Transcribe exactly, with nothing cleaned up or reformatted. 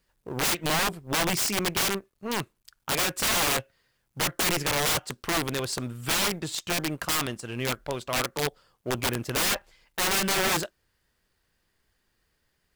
Right move. Will we see him again? Hmm. I gotta tell you, Brock Purdy's got a lot to prove, and there was some very disturbing comments in a New York Post article. We'll get into that. And then there was